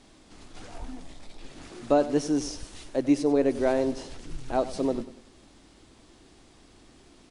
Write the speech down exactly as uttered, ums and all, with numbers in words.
But this is a decent way to grind out some of the